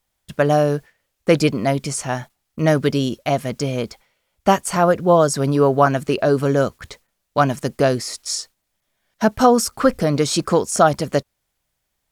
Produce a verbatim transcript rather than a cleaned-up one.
Below, they didn't notice her. Nobody ever did. That's how it was when you were one of the overlooked, one of the ghosts. Her pulse quickened as she caught sight of the